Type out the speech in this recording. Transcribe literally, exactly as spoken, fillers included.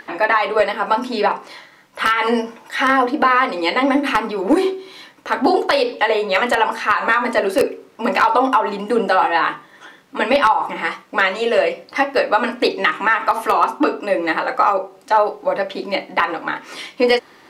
ก็ได้ด้วยนะคะบางทีแบบทานข้าวที่บ้านอย่างเงี้ยนั่งนั่งทานอยู่ผักบุ้งติดอะไรอย่างเงี้ยมันจะรำคาญมากมันจะรู้สึกเหมือนกับเอาต้องเอาลิ้นดุลตลอดเวลามันไม่ออกนะคะมานี่เลยถ้าเกิดว่ามันติดหนักมากก็ฟลอสปึกหนึ่งนะคะแล้วก็เอาเจ้าวอเตอร์พิกเนี่ยดันออกมาพิมจะ